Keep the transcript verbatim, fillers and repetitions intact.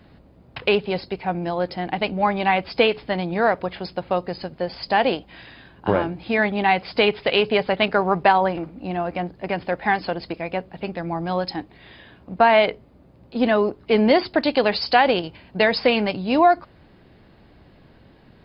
atheists become militant, I think more in the United States than in Europe, which was the focus of this study. Right. Um, here in the United States, the atheists, I think, are rebelling, you know, against, against their parents, so to speak. I, get, I think they're more militant. But, you know, in this particular study, they're saying that you are